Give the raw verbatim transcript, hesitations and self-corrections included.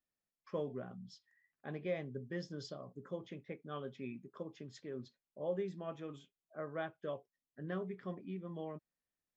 programs. And again, the business of the coaching technology, the coaching skills, all these modules are wrapped up and now become even more